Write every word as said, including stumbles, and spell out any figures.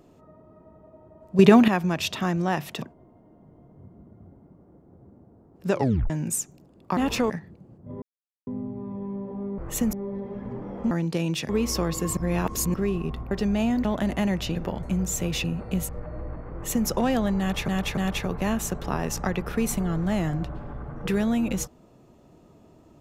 We don't have much time left. The organs are natural. Since we're in danger, resources, and greed, or demand and energy insatiable is. Since oil and natural, natural, natural gas supplies are decreasing on land, drilling is